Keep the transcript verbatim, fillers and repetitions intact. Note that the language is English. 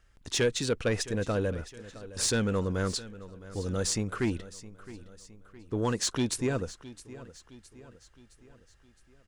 The churches are placed in a dilemma, the Sermon on the Mount or the Nicene Creed. The one excludes the other.